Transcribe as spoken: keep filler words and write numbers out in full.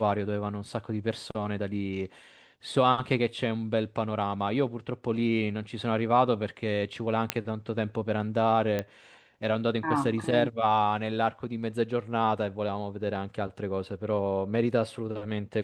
acquario dove vanno un sacco di persone da lì. So anche che c'è un bel panorama. Io purtroppo lì non ci sono arrivato perché ci vuole anche tanto tempo per andare. Ero andato in Ah, questa ok. riserva nell'arco di mezza giornata e volevamo vedere anche altre cose, però merita assolutamente